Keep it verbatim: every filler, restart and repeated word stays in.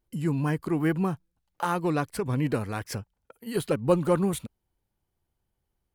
यो माइक्रोवेभमा आगो लाग्छ भनी डर लाग्छ। यसलाई बन्द गर्नुहोस् न।